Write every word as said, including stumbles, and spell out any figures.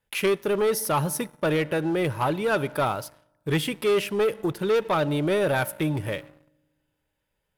क्षेत्र में साहसिक पर्यटन में हालिया विकास ऋषिकेश में उथले पानी में राफ्टिंग है।